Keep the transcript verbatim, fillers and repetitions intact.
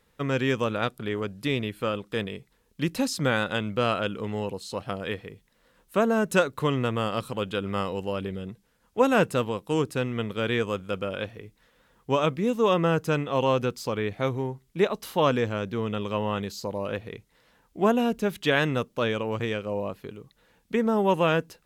مريض العقل والدين فألقني لتسمع أنباء الأمور الصحائح، فلا تأكلن ما أخرج الماء ظالما، ولا تبغ قوتا من غريض الذبائح. وأبيض أماتا أرادت صريحه لأطفالها دون الغواني الصرائح، ولا تفجعن الطير وهي غوافل بما وضعت